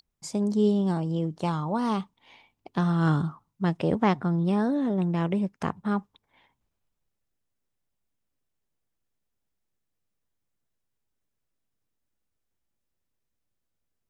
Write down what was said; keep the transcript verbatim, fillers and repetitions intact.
Sinh viên ngồi nhiều trò quá ha. Ờ, mà kiểu bà còn nhớ lần đầu đi thực tập không?